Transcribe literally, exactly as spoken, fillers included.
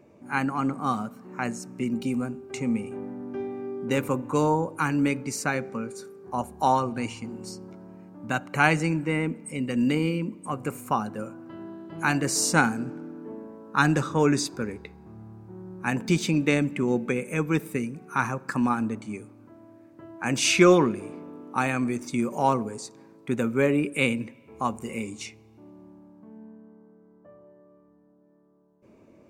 and on earth has been given to me. Therefore go and make disciples of all nations, baptizing them in the name of the Father and the Son and the Holy Spirit, and teaching them to obey everything I have commanded you. And surely I am with you always to the very end of the age.